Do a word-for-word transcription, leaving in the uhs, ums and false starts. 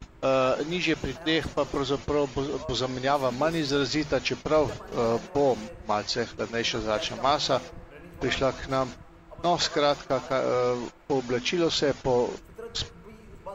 Uh, nižje pri teh pa pravzaprav bo, bo zamenjava manj izrazita, čeprav uh, bo malce hladnejša zračna masa prišla k nam. No, skratka, ka, uh, pooblačilo se je po